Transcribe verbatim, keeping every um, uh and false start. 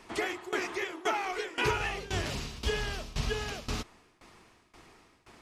Get quick, get rowdy, yeah, yeah, yeah.